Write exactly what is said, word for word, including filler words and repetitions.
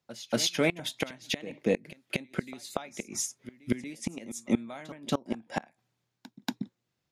A strain of transgenic pig can produce phytase, reducing its environmental impact.